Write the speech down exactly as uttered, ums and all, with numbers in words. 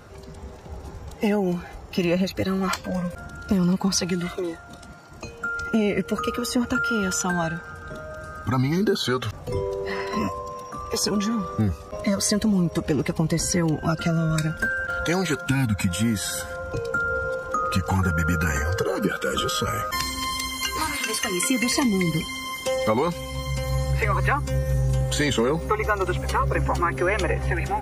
Eu queria respirar um ar puro. Eu não consegui dormir. E por que que o senhor tá aqui essa hora? Pra mim ainda é cedo. Seu John, hum. eu sinto muito pelo que aconteceu àquela hora. Tem um ditado que diz que quando a bebida entra, a verdade sai. Ah, desconhecido chamando. Alô? Senhor John? Sim, sou eu. Tô ligando do hospital pra informar que o Emery, seu irmão,